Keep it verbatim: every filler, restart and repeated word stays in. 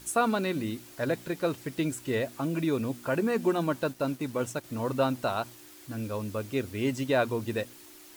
ಸಾಮಾನ್ಯಲ್ಲಿ electrical ಫಿಟ್ಟಿಂಗ್ಸ್ಗೆ ಅಂಗ್ಡಿಯೋನು ಕಡ್ಮೆ ಗುಣಮಟ್ಟದ್ ತಂತಿ ಬಳ್ಸಕ್ ನೋಡ್ದ ಅಂತ ನಂಗ್ ಅವ್ನ್ ಬಗ್ಗೆ ರೇಜಿಗೆ ಆಗೋಗಿದೆ.